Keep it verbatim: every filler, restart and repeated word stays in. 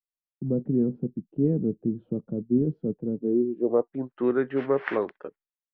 Uma criança pequena tem sua cabeça através de uma pintura de uma planta.